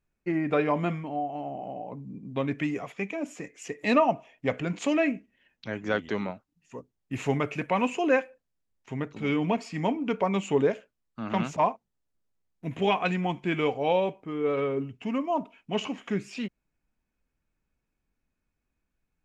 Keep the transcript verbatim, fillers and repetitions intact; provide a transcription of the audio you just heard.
Et d'ailleurs, même en- en- dans les pays africains, c'est c'est énorme. Il y a plein de soleil. Et Exactement. il faut, il faut mettre les panneaux solaires. Il faut mettre euh, au maximum de panneaux solaires. Comme Mhm. ça, on pourra alimenter l'Europe, euh, tout le monde. Moi, je trouve que si